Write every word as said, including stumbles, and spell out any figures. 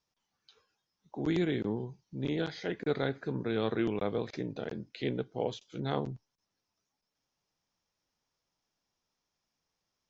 Y gwir yw, ni allai gyrraedd Cymru o rywle fel Llundain cyn y post prynhawn.